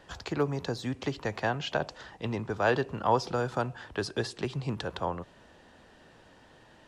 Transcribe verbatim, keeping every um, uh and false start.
acht Kilometer südlich der Kernstadt in den bewaldeten Ausläufern des östlichen Hintertaunus.